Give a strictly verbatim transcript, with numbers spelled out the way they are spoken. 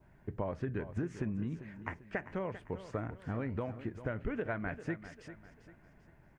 est passé de dix virgule cinq à quatorze pour cent. Ah oui. Donc, c'est un peu dramatique.